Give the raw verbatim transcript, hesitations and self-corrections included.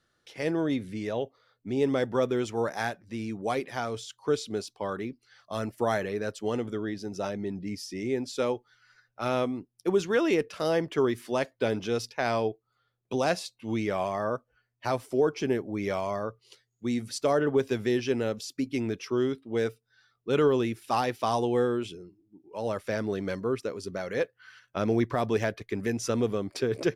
can reveal, me and my brothers were at the White House Christmas party on Friday. That's one of the reasons I'm in D C. And so um, it was really a time to reflect on just how blessed we are, how fortunate we are. We've started with a vision of speaking the truth with literally five followers and all our family members. That was about it. Um, and we probably had to convince some of them to, to